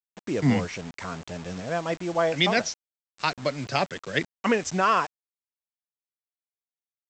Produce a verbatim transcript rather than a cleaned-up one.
be abortion hmm. content in there. That might be why it's I mean, that's it. hot button topic, right? I mean, it's not.